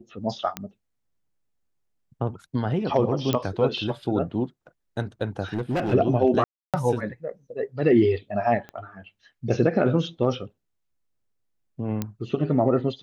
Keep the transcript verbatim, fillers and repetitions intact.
في مصر عامة. طب ما هي حاول برضه انت الشخص ده هتقعد تلف الشخص ده وتدور. انت انت هتلف لا لا ما وتدور هو هتلاقي هو نفس. بدأ بدأ بدأ يهري، انا عارف انا عارف بس ده كان ألفين وستاشر. مم. الدستور ده كان معمول ألفين وستاشر.